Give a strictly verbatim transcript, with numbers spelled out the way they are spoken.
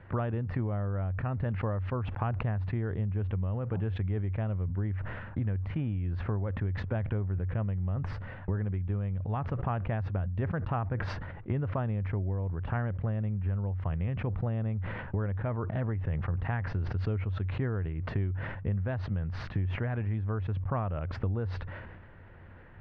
right into our uh, content for our first podcast here in just a moment, but just to give you kind of a brief, you know, tease for what to expect over the coming months, we're going to be doing lots of podcasts about different topics in the financial world, retirement planning, general financial planning. We're going to cover everything from taxes to Social Security to investments to strategies versus products. The list